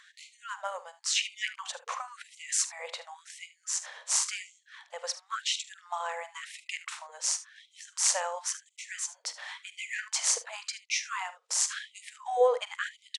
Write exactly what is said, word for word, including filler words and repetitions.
For a moment she might not approve of their spirit in all things, still there was much to admire in their forgetfulness of themselves and the present, in their anticipated triumphs over all inanimate